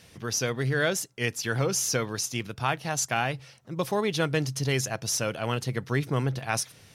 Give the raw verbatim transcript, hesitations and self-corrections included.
Super Sober Heroes, it's your host, Sober Steve, the podcast guy. And before we jump into today's episode, I want to take a brief moment to ask